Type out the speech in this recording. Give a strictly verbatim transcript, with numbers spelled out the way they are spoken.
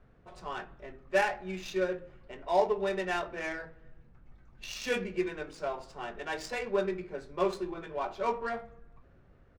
time. And that you should, and all the women out there should be giving themselves time. And I say women because mostly women watch Oprah.